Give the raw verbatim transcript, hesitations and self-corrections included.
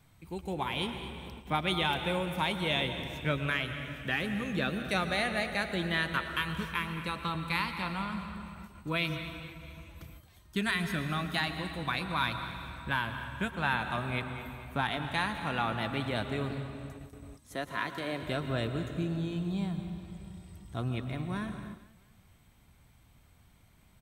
của cô Bảy. Và bây giờ Teo phải về rừng này để hướng dẫn cho bé rái cá Tina tập ăn thức ăn cho tôm cá cho nó quen. Chứ nó ăn sườn non chay của cô Bảy hoài là rất là tội nghiệp. Và em cá thòi lòi này bây giờ Teo sẽ thả cho em trở về với thiên nhiên nha. Tội nghiệp em quá.